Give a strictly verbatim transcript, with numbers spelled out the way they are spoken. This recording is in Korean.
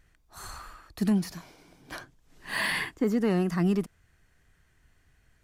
두둥두둥. 제주도 여행 당일이